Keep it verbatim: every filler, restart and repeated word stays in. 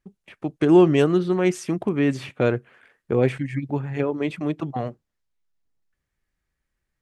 Tipo, pelo menos umas cinco vezes, cara. Eu acho o jogo realmente muito bom.